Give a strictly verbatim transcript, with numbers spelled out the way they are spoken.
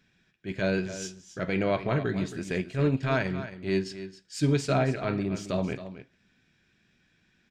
Because Rabbi Noach Weinberg used to say, killing time is suicide on the installment.